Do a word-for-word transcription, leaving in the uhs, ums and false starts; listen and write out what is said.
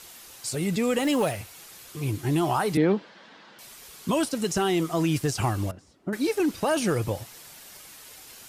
So you do it anyway. I mean, I know I do. Most of the time, a leaf is harmless, or even pleasurable.